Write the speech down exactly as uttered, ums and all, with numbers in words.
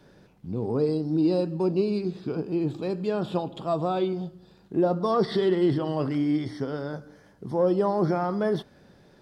Noémie est boniche et fait bien son travail, là-bas chez les gens riches, voyons jamais